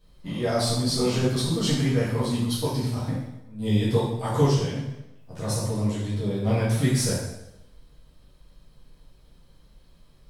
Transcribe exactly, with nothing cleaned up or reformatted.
Ja som myslel, že je to skutočný príbeh o vzniku Spotify. Nie, je to akože, a teraz sa pozriem, že kde to je, na Netflixe.